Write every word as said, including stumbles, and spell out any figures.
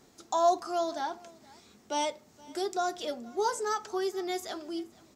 all curled up, but good luck, it was not poisonous, and we